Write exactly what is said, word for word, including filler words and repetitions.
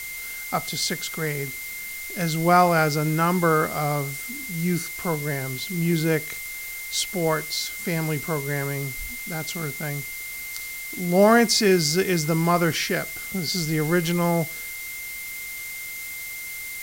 up to sixth grade, as well as a number of youth programs, music, sports, family programming, that sort of thing. Lawrence is is the mothership. This is the original